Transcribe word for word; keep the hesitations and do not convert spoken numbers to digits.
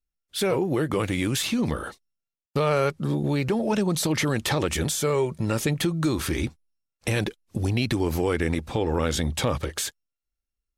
So we're going to use humor. But we don't want to insult your intelligence, so nothing too goofy. And we need to avoid any polarizing topics.